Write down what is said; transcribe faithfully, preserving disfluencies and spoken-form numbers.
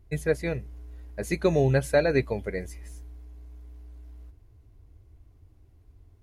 administración, así como una sala de conferencias.